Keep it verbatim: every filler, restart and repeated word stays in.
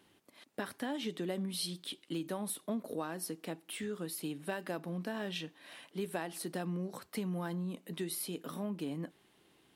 Partage de la musique, les danses hongroises capturent ces vagabondages, les valses d'amour témoignent de ces rengaines.